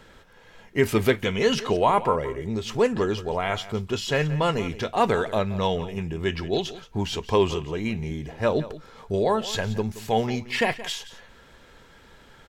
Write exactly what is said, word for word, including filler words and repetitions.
If the victim is cooperating, the swindlers will ask them to send money to other unknown individuals who supposedly need help, or send them phony checks.